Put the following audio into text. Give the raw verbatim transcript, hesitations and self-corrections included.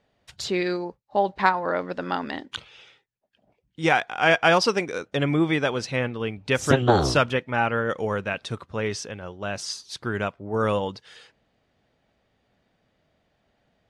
to hold power over the moment. Yeah, I, I also think in a movie that was handling different Simone. subject matter or that took place in a less screwed up world,